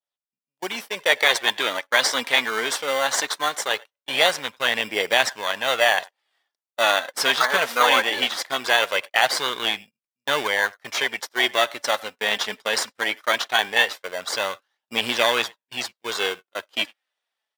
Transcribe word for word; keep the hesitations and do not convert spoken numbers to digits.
what do you think that guy's been doing? Like wrestling kangaroos for the last six months? Like he hasn't been playing N B A basketball. I know that. Uh, so it's just I kind of funny no that he just comes out of like absolutely nowhere, contributes three buckets off the bench, and plays some pretty crunch time minutes for them. So I mean, he's always he's was a, a key